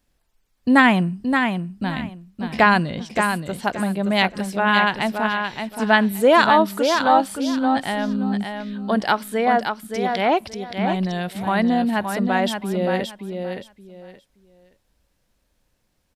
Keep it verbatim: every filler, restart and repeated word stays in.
Nein, nein, nein, nein, gar nicht, gar nicht. Das, das hat man gemerkt. Das, das war gemerkt. einfach, war einfach, sie waren sehr, sie waren aufgeschlossen, sehr aufgeschlossen ähm, und auch sehr, und auch sehr direkt. direkt. Meine Freundin, Meine Freundin hat zum Beispiel, hat zum Beispiel